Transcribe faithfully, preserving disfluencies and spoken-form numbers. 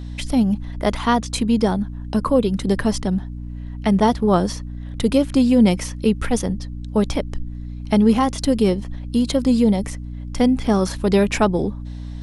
thing that had to be done according to the custom, and that was to give the eunuchs a present or tip, and we had to give each of the eunuchs ten taels for their trouble.